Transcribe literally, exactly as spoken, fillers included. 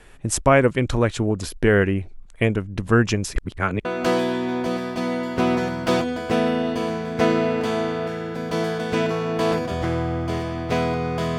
in spite of intellectual disparity and of divergence.